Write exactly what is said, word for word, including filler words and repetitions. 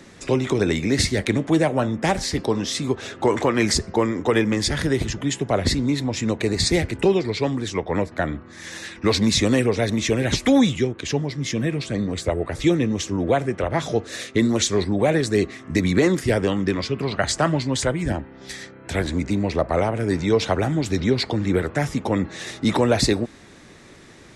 católico de la Iglesia, que no puede aguantarse consigo, con, con, el, con, con el mensaje de Jesucristo para sí mismo, sino que desea que todos los hombres lo conozcan. Los misioneros, las misioneras, tú y yo, que somos misioneros en nuestra vocación, en nuestro lugar de trabajo, en nuestros lugares de, de vivencia, de donde nosotros gastamos nuestra vida. Transmitimos la palabra de Dios, hablamos de Dios con libertad y con, y con la seguridad